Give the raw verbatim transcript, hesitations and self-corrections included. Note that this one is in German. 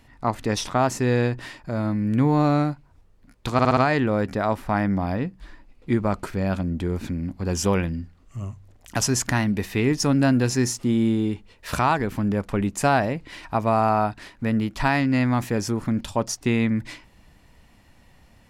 auf der Straße ähm, nur drei Leute auf einmal überqueren dürfen oder sollen. Ja. Das ist kein Befehl, sondern das ist die Frage von der Polizei. Aber wenn die Teilnehmer versuchen, trotzdem